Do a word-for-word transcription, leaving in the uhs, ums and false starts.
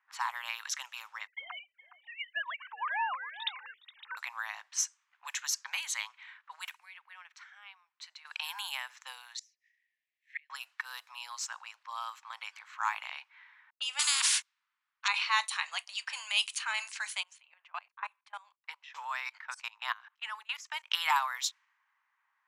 Saturday it was going to be a rib day. Cooking ribs, which was amazing, but we don't, we don't have time to do any of those really good meals that we love Monday through Friday. Even if I had time, like, you can make time for things that you enjoy. I don't enjoy cooking, yeah. You know, when you spend eight hours